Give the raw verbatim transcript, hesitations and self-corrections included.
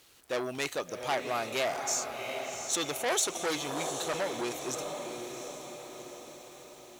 that will make up the pipeline gas. So the first equation we can come up with is